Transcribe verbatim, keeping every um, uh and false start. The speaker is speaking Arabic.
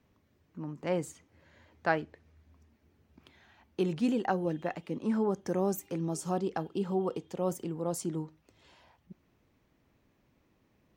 ممتاز. طيب الجيل الأول بقى كان إيه هو الطراز المظهري أو إيه هو الطراز الوراثي له؟